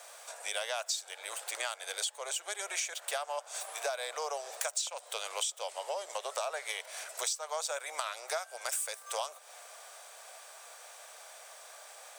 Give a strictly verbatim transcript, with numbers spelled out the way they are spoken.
di ragazzi degli ultimi anni delle scuole superiori, cerchiamo di dare loro un cazzotto nello stomaco in modo tale che questa cosa rimanga come effetto anche